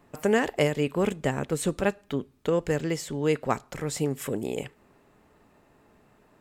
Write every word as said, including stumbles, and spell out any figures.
Wagner è ricordato soprattutto per le sue quattro sinfonie.